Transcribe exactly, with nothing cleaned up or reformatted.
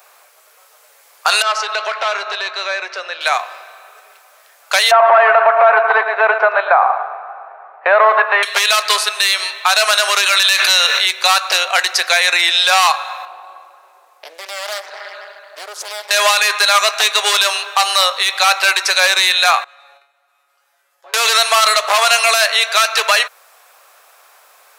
അന്നാസിന്റെ കൊട്ടാരത്തിലേക്ക് കയറി ചെന്നില്ല, കയ്യാപ്പായുടെ കൊട്ടാരത്തിലേക്ക് കയറി ചെന്നില്ല, ഹെറോദിന്റെയും പീലാത്തോസിന്റെയും അരമന മുറികളിലേക്ക് ഈ കാറ്റ് അടിച്ച് കയറിയില്ല. ദേവാലയത്തിനകത്തേക്ക് പോലും അന്ന് ഈ കാറ്റടിച്ച് കയറിയില്ല. പുരോഹിതന്മാരുടെ ഭവനങ്ങളെ ഈ കാറ്റ്